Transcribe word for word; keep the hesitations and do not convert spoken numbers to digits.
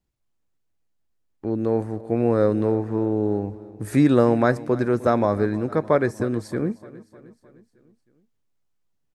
O novo, como é? O novo vilão mais poderoso da Marvel. Ele nunca apareceu no filme?